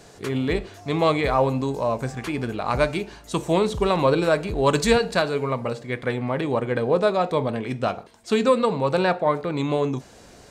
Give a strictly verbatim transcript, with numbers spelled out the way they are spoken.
ಇಲ್ಲಿ ನಿಮಗೆ ಆ ಒಂದು ಫೆಸಿಲಿಟಿ ಇರೋದಿಲ್ಲ. ಹಾಗಾಗಿ ಸೊ ಫೋನ್ಸ್ಗಳನ್ನ ಮೊದಲನೇದಾಗಿ ಒರಿಜಿನಲ್ ಚಾರ್ಜರ್ಗಳನ್ನ ಬಳಸಲಿಕ್ಕೆ ಟ್ರೈ ಮಾಡಿ ಹೊರಗಡೆ ಹೋದಾಗ ಅಥವಾ ಮನೇಲಿ ಇದ್ದಾಗ. ಸೊ ಇದೊಂದು ಮೊದಲನೇ ಪಾಯಿಂಟು ನಿಮ್ಮ ಒಂದು